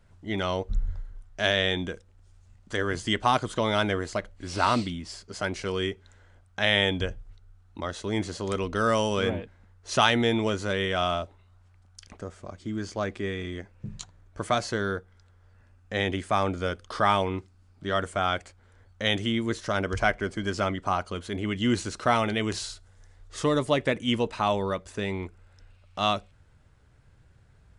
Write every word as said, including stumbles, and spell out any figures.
you know, and there was the apocalypse going on. There was like zombies essentially, and Marceline's just a little girl, and right. Simon was a uh, what the fuck? He was like a professor, and he found the crown, the artifact, and he was trying to protect her through the zombie apocalypse, and he would use this crown, and it was sort of like that evil power-up thing. Uh,